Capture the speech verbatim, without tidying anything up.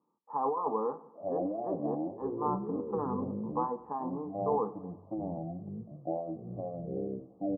However, this visit is not confirmed by Chinese sources.